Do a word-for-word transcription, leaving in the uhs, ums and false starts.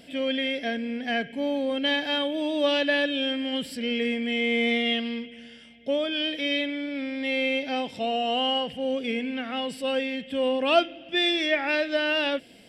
لأن أكون أول المسلمين قل إني أخاف إن عصيت ربي عذاب